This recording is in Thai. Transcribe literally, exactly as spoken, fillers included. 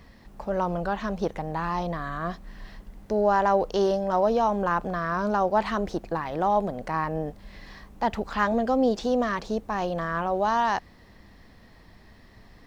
คนเรามันก็ทำผิดกันได้นะตัวเราเองเราก็ยอมรับนะเราก็ทำผิดหลายรอบเหมือนกันแต่ทุกครั้งมันก็มีที่มาที่ไปนะเราว่า